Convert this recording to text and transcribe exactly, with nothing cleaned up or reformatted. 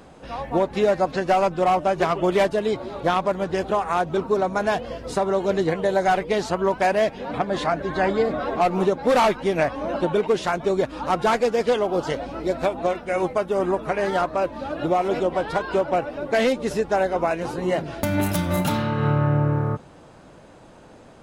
वो थी सबसे ज्यादा दुराव था जहाँ गोलियां चली। यहाँ पर मैं देख रहा हूँ आज बिल्कुल अमन है, सब लोगों ने झंडे लगा रखे, सब लोग कह रहे हैं हमें शांति चाहिए और मुझे पूरा यकीन है तो बिल्कुल शांति होगी। आप जाके देखे लोगों से, ये ऊपर जो लोग खड़े हैं यहाँ पर दीवारों के ऊपर, छत के ऊपर, कहीं किसी तरह का वायलेंस नहीं है।